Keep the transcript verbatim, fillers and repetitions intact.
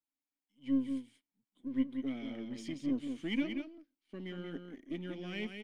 you've re- uh, received more freedom from your in your life,